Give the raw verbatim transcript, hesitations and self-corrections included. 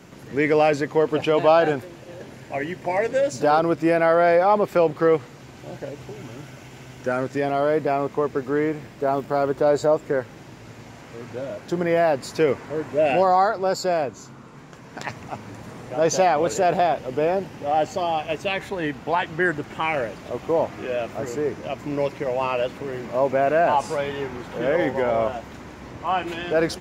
Legalize it, corporate Joe Biden. Are you part of this? Down or? With the N R A. I'm a film crew. Okay, cool, man. Down with the N R A, down with corporate greed, down with privatized healthcare. Heard that. Too many ads, too. Heard that. More art, less ads. Nice hat. What's that hat? A band? Uh, I saw. It's actually Blackbeard the Pirate. Oh, cool. Yeah. From, I see. Up from North Carolina. That's where he oh, badass. operated. Was there you go. All, all right, man. That